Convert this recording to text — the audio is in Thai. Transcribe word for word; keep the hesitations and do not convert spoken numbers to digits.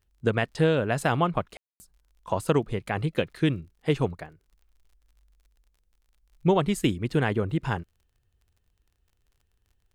The Matter และ Salmon Podcast ขอสรุปเหตุการณ์ที่เกิดขึ้นให้ชมกันเมื่อวันที่สี่มิถุนายนที่ผ่าน